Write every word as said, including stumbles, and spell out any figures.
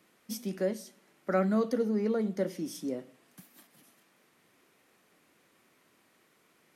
estadístiques, però no traduir la interfície.